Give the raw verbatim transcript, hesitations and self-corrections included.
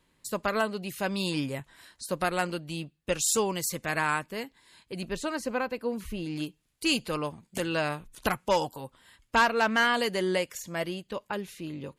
Sto parlando di famiglia, sto parlando di persone separate e di persone separate con figli. Titolo del tra poco: parla male dell'ex marito al figlio.